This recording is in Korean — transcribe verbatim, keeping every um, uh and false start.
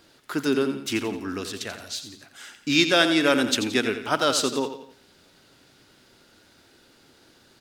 그들은 뒤로 물러서지 않았습니다. 이단이라는 정죄를 받았어도